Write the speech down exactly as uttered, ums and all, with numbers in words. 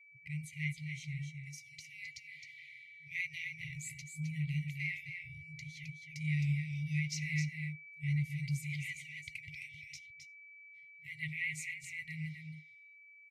ganzheitliche Gesundheit. Mein Name ist Tina Landwehr und ich habe dir heute eine Fantasiereise mitgebracht. Eine Reise in einen